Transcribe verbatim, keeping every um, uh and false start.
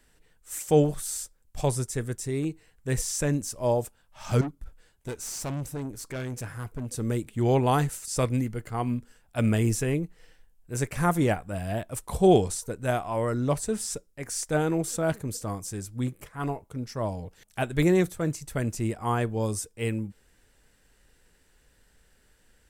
false positivity, this sense of hope that something's going to happen to make your life suddenly become amazing. There's a caveat there, of course, that there are a lot of external circumstances we cannot control. At the beginning of twenty twenty, I was in